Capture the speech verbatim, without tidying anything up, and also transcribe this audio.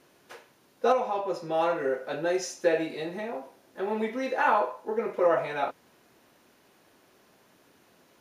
That'll help us monitor a nice steady inhale, and when we breathe out, we're going to put our hand out.